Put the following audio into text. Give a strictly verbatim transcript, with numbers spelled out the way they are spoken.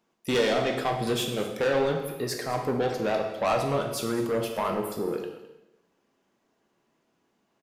The ionic composition of paralymph is comparable to that of plasma and cerebrospinal fluid.